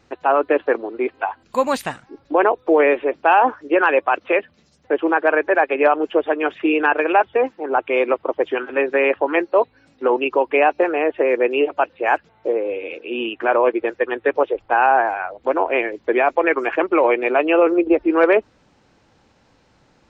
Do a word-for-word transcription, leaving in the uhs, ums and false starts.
estado tercermundista. ¿Cómo está? Bueno, pues está llena de parches. Es una carretera que lleva muchos años sin arreglarse, en la que los profesionales de Fomento lo único que hacen es eh, venir a parchear. Eh, y claro, evidentemente, pues está... Bueno, eh, te voy a poner un ejemplo. En el año dos mil diecinueve